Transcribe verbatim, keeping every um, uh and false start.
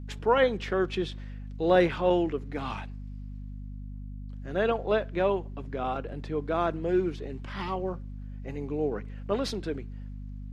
Praying churches lay hold of God. And they don't let go of God until God moves in power and in glory. Now listen to me.